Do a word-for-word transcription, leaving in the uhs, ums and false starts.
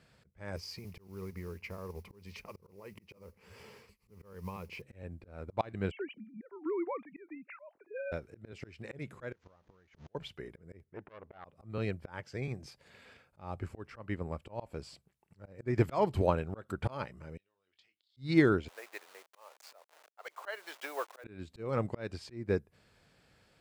in the past seem to really be very charitable towards each other, or like each other very much. And uh, the Biden administration never really wanted to give the Trump uh, administration any credit for Operation Warp Speed. I mean, they, they brought about a million vaccines uh, before Trump even left office. Uh, they developed one in record time. I mean, it would take years, and they did it in eight months. So, I mean, credit is due where credit is due, and I'm glad to see that